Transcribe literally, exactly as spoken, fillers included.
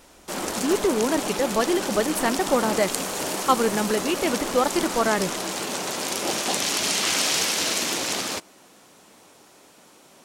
வீட்டு ஓனர் கிட்ட பதிலுக்கு பதில் சண்டை போடாத. அவரு நம்மள வீட்டை விட்டு துரத்திட்டு போறாரு.